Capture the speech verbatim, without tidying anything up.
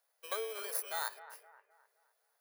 Moonless night.